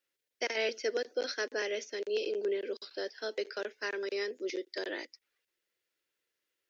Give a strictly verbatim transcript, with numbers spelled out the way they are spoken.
در ارتباط با خبررسانی اینگونه رخدادها به کارفرمایان وجود دارد.